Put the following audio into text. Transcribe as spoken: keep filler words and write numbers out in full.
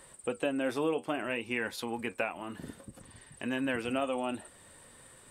But then there's a little plant right here, so we'll get that one. And then there's another one